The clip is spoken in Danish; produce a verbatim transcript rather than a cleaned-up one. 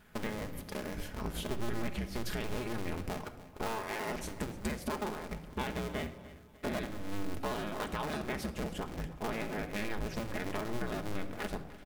Derefter afsluttede man kan til træningen ombord. Og altså, det stopper mig. Nej, det er det. Og der var en masse jokes om det. Og jeg har jo sådan, at der er nogen, der lavede dem. Altså,